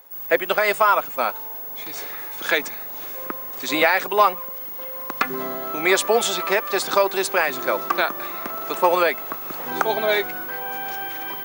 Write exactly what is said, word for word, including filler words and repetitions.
Heb je het nog aan je vader gevraagd? Shit, vergeten. Het is in je eigen belang. Hoe meer sponsors ik heb, des te groter is het prijzengeld. Ja. Tot volgende week. Tot volgende week.